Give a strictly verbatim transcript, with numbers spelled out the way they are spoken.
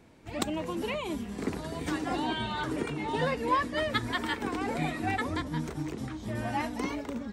¿Pero no encontré? ¿Qué es lo que